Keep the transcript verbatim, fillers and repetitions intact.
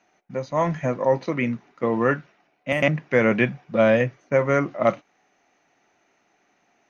The song has also been covered and parodied by several artists.